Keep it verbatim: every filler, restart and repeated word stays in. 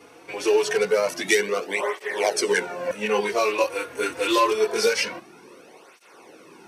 It was always going to be after game that we, we had to win. You know, we've had a lot, a, a lot of the possession.